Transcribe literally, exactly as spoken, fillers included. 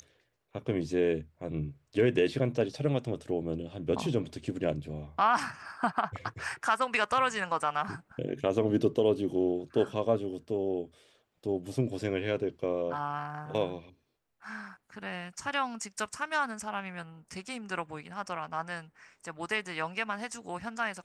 가끔 이제 한 열네 시간짜리 촬영 같은 거 들어오면은 한 며칠 어. 전부터 기분이 안 좋아. 아, 가성비가 떨어지는 거잖아. 예, 가성비도 떨어지고 또 가가지고 또 또 무슨 고생을 해야 될까. 아, 아, 그래. 촬영 직접 참여하는 사람이면 되게 힘들어 보이긴 하더라. 나는 이제 모델들 연계만 해주고 현장에서